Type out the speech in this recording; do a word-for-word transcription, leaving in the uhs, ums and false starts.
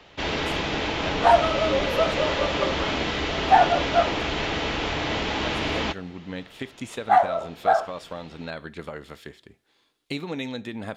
Would make fifty-seven thousand first-class runs at an average of over fifty. Even when England didn't have